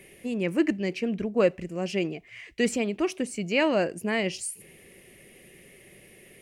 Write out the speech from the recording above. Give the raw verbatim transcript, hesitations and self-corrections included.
менее выгодно, чем другое предложение. То есть я не то, что сидела, знаешь, с